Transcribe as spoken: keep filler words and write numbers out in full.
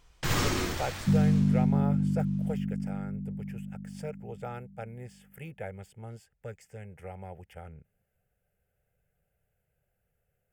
پاکِستٲنۍ drama سَکھ خۄش گژھان تہٕ بہٕ چھُس اکثر روزان پننِس فری ٹایمَس منٛز پاکِستٲنۍ ڈرٛاما وٕچھان